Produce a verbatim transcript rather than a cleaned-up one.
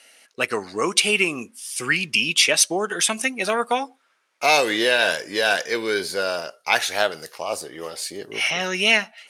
like a rotating three D chessboard or something, as I recall. Oh, yeah. Yeah. It was, uh, I actually have it in the closet. You want to see it? Real Hell quick? Yeah.